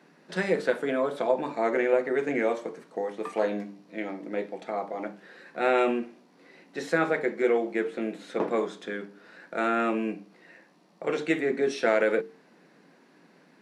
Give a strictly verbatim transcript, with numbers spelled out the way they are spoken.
Tea, except for, you know, it's all mahogany like everything else, with, of course, the flame, you know, the maple top on it. Um, just sounds like a good old Gibson supposed to. Um, I'll just give you a good shot of it.